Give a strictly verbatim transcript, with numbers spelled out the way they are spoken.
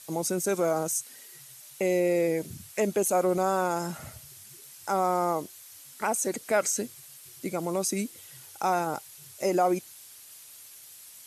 estamos encerradas, eh, empezaron a, a acercarse, digámoslo así, a el hábito